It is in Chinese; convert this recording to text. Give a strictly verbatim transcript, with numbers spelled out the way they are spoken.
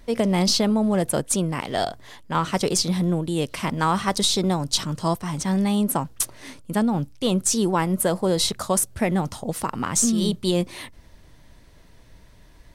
一个男生默默的走进来了，然后他就一直很努力的看，然后他就是那种长头发，很像那一种你知道那种电击玩者或者是 cosplay 那种头发嘛，斜一边、嗯